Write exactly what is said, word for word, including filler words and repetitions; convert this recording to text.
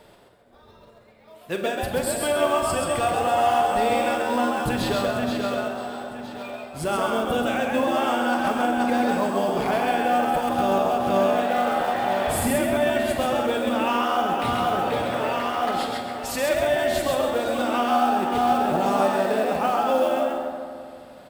ذبت باسم الوصل كرار دين الله انتشر زامط العدوان احمد قلهم بحيدر فخر سيفه يشطر بالمعارك سيفه يشطر بالمعارك رايه للحاول